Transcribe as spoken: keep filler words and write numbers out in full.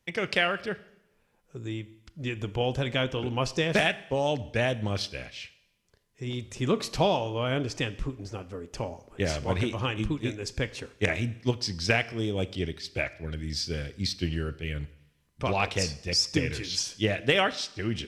Think of a character. The the, the bald-headed guy with the little mustache. Fat, bald, bad mustache. He he looks tall, though I understand Putin's not very tall. He's yeah, but he, behind he, Putin he, in this picture. Yeah, he looks exactly like you'd expect one of these uh, Eastern European Puppets. blockhead dictators. Stooges. Yeah, they are stooges.